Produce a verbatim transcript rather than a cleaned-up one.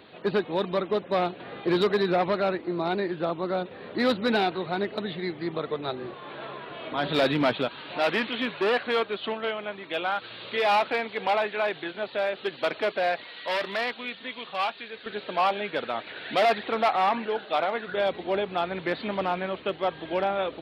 इसे और बरकत पा रिजो के इजाफा कर ईमान इजाफा कर ये उस बिना तो खाने का भी शरीफ की बरकत ना ले। माशाल्लाह जी माशाल्लाह। नाज़रीन तुसीं देख रहे हो तो सुन रहे हो उन्होंने गल्लां कि आखिर इनके माड़ा जिहड़ा बिजनेस है इस बरकत है और मैं कोई इतनी कोई खास चीज़ इस इस्तेमाल नहीं करता। माड़ा जिस तरह आम लोग घर में पकौड़े बनाते हैं बेसन बनाते हैं उसके बाद पकौड़ा